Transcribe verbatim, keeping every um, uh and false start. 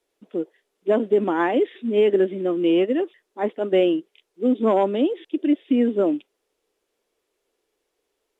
das demais, negras e não negras, mas também dos homens que precisam